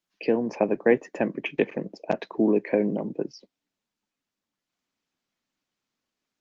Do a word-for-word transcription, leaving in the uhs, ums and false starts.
Kilns have a greater temperature difference at cooler cone numbers.